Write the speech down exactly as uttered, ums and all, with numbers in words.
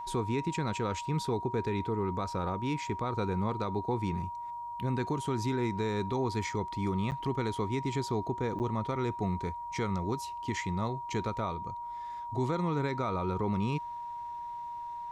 sovietice în același timp să ocupe teritoriul Basarabiei și partea de nord a Bucovinei. În decursul zilei de douăzeci și opt iunie, trupele sovietice se ocupe următoarele puncte: Cernăuți, Chișinău, Cetatea Albă. Guvernul regal al României